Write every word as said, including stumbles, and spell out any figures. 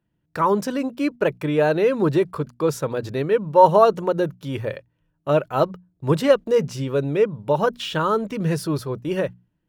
Counselling की प्रक्रिया ने मुझे खुद को समझने में बहुत मदद की है और अब मुझे अपने जीवन में बहुत शांति महसूस होती है।